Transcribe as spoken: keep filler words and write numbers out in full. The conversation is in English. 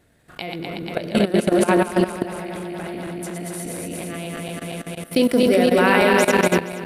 And, and but you know, there's a lot of people that are necessary, and I, I, I think of their lives.